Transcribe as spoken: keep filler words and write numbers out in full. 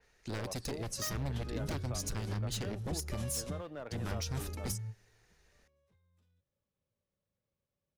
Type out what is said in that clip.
leitete er zusammen mit Interimstrainer Michael Büskens die Mannschaft bis